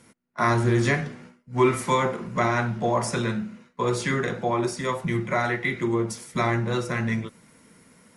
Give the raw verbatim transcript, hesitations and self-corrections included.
As regent, Wolfert van Borselen pursued a policy of neutrality towards Flanders and England.